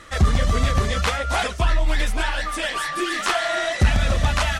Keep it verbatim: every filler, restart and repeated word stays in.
Bring it, bring it, bring it back. The following is not a test. D J.